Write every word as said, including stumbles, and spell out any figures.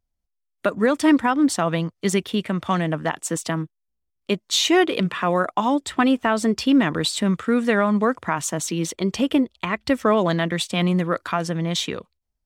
But real-time problem solving is a key component of that system. It should empower all twenty thousand team members to improve their own work processes and take an active role in understanding the root cause of an issue.